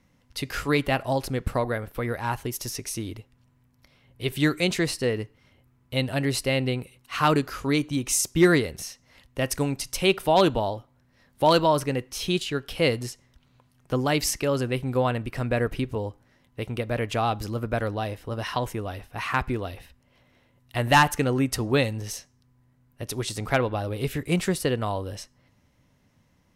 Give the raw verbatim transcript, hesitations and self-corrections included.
to create that ultimate program for your athletes to succeed. If you're interested in understanding how to create the experience that's going to take volleyball, volleyball is going to teach your kids the life skills that they can go on and become better people. They can get better jobs, live a better life, live a healthy life, a happy life. And that's going to lead to wins, that's, which is incredible, by the way. If you're interested in all of this,